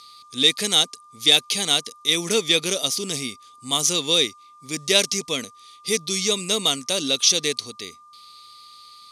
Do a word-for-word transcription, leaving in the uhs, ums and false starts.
लेखनात, व्याख्यानात एवढं व्यग्र असूनही माझं वय, विद्यार्थीपण हे दुय्यम न मानता लक्ष देत होते.